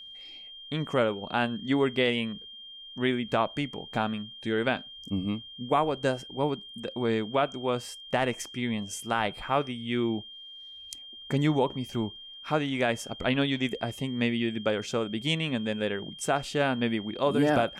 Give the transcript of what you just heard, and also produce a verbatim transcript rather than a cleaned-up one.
Incredible. And you were getting really top people coming to your event. Mm-hmm. What would that, what would the, what was that experience like? How did you? Can you walk me through? How did you guys? I know you did. I think maybe you did it by yourself at the beginning, and then later with Sasha, and maybe with others. Yeah. But